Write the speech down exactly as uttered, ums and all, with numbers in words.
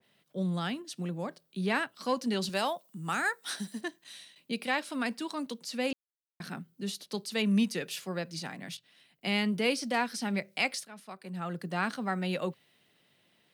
online, is een moeilijk woord. Ja, grotendeels wel, maar je krijgt van mij toegang tot twee dagen. Dus tot twee meetups voor webdesigners. En deze dagen zijn weer extra vakinhoudelijke dagen, waarmee je ook